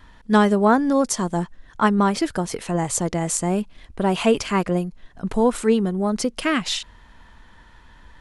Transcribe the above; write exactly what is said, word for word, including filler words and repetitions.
Neither one nor t'other. I might have got it for less, I dare say, but I hate haggling, and poor Freeman wanted cash.